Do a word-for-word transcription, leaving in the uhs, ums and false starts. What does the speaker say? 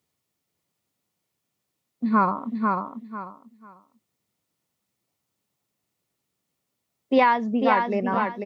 हाँ हाँ हाँ हाँ। प्याज भी काट लेना।